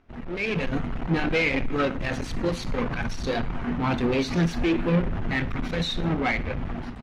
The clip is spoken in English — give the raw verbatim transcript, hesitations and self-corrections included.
Later, Naber worked as a sports broadcaster, motivational speaker, and professional writer.